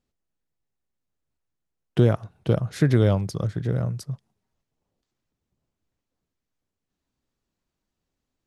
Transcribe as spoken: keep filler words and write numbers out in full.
对啊，对啊，是这个样子的，是这个样子。